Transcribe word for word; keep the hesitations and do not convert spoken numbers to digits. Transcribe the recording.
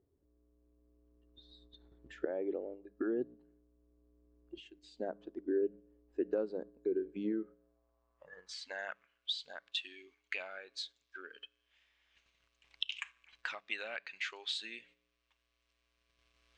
Just drag it along the grid. It should snap to the grid. If it doesn't, go to View, and then Snap, Snap to Guides, Grid. Copy that, Control C.